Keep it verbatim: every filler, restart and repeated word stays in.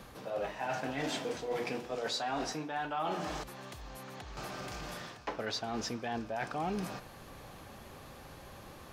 About a half an inch before we can put our silencing band on. Put our silencing band back on.